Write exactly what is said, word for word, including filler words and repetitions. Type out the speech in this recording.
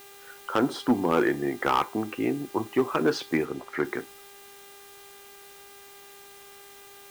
Kannst du mal in den Garten gehen und Johannisbeeren pflücken?